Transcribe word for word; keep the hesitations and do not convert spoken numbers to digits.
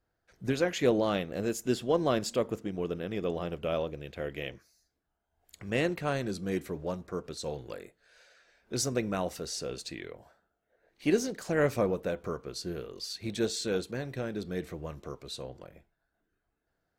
There's actually a line, and this, this one line stuck with me more than any other line of dialogue in the entire game. Mankind is made for one purpose only. This is something Malphas says to you. He doesn't clarify what that purpose is. He just says, mankind is made for one purpose only.